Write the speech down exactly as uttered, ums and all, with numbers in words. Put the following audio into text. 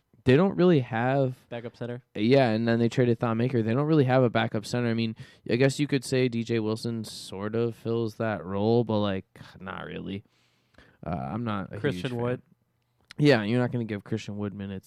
they don't really have backup center. Yeah, and then they traded Thon Maker. They don't really have a backup center. I mean, I guess you could say D J Wilson sort of fills that role, but like not really. Uh, I'm not a Christian Wood. Yeah, you're not going to give Christian Wood minutes